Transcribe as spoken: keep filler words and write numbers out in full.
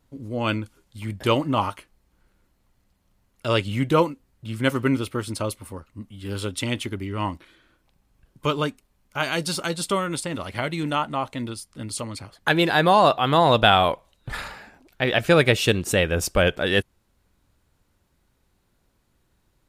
one, you don't knock. Like, you don't, you've never been to this person's house before. There's a chance you could be wrong. But, like, I, I just I just don't understand it. Like, how do you not knock into into someone's house? I mean, I'm all I'm all about. I, I feel like I shouldn't say this, but it,